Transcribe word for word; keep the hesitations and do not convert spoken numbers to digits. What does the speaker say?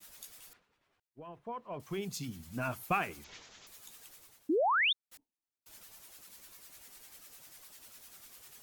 One fourth of twenty na five.